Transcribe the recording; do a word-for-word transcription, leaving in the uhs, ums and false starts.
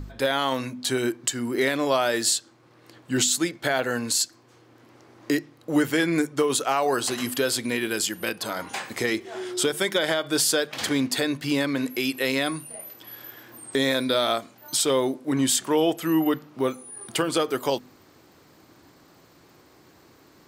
down to, to analyze your sleep patterns it, within those hours that you've designated as your bedtime, okay? So I think I have this set between ten p m and eight a m And uh, so when you scroll through what, what it turns out they're called